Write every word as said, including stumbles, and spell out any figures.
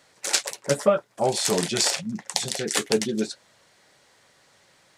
I thought also, just, just if I did this